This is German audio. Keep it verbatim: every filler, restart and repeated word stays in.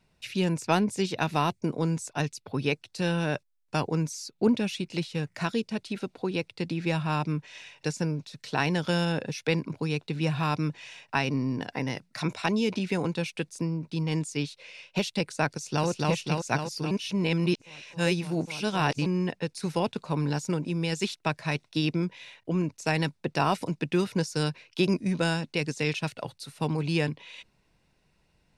vierundzwanzig erwarten uns als Projekte bei uns unterschiedliche karitative Projekte, die wir haben. Das sind kleinere Spendenprojekte. Wir haben ein, eine Kampagne, die wir unterstützen, die nennt sich Hashtag Sag es laut, laut, laut, sag es laut, nämlich wo ihn zu Worte kommen lassen und ihm mehr Sichtbarkeit geben, um seine Bedarfe und Bedürfnisse gegenüber der Gesellschaft auch zu formulieren.